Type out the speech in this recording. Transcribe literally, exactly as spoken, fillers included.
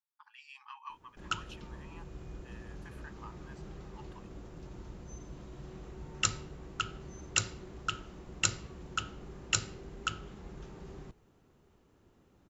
تعليم أو أو ما بتحاولش إن هي آآ تفرق مع الناس النقطة دي.